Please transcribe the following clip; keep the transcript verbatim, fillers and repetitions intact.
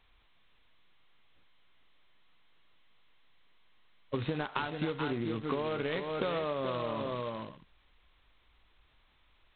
Opción A, ácido pirídico. Correcto.